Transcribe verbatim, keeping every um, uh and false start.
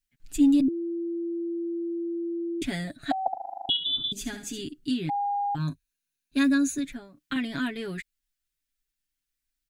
今天陈汉枪击一人死亡。亚当斯称二零二六